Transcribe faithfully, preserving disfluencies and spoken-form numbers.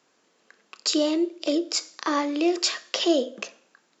Jane ate a little cake.